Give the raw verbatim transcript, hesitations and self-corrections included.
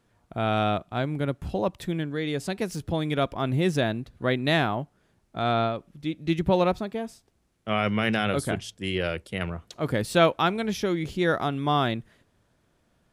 Uh, I'm going to pull up TuneIn Radio. Suncast is pulling it up on his end right now. Uh, did, did you pull it up, Suncast? Uh, I might not have okay. switched the uh, camera. Okay, so I'm going to show you here on mine.